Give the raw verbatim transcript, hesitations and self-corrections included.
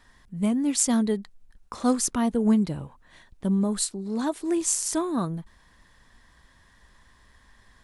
Then there sounded, close by the window, the most lovely song.